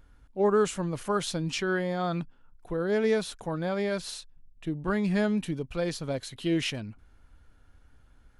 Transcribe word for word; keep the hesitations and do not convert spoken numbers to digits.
orders from the first centurion, Quirinius Cornelius, to bring him to the place of execution.